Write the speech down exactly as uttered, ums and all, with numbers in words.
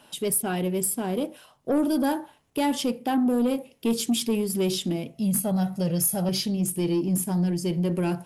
vesaire vesaire. Orada da gerçekten böyle geçmişle yüzleşme, insan hakları, savaşın izleri, insanlar üzerinde bırak,